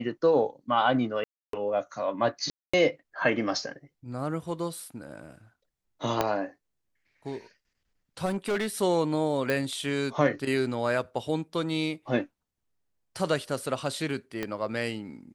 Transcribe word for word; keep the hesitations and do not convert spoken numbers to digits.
ると、まあ、兄の影響がマッチして入りましたね。なるほどっすね。はい。こう短距離走の練習っはい。ていうのはやっぱ本当にはい。ただひたすら走るっていうのがメイン